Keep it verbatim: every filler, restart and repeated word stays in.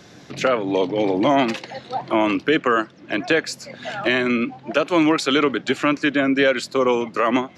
the travel log all along on paper and text, and that one works a little bit differently than the Aristotle drama.